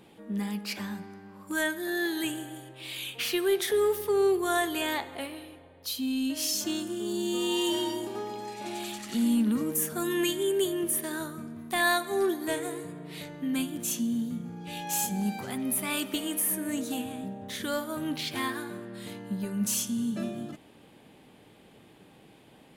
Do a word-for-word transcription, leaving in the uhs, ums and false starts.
那场婚礼是为祝福我俩而举行，一路从泥泞走到了美景，习惯在彼此眼中找勇气。